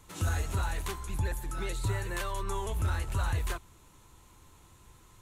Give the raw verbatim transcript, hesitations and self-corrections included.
Nightlife, od biznesy w mieście neonów. Nightlife.